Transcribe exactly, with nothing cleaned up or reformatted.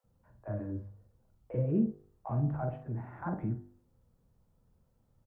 that is A, untouched and happy,